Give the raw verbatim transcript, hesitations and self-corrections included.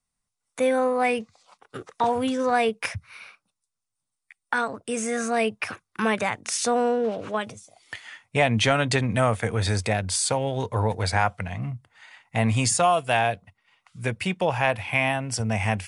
they were like always like, oh, is this like my dad's soul or what is it? Yeah, and Jonah didn't know if it was his dad's soul or what was happening. And he saw that the people had hands and they had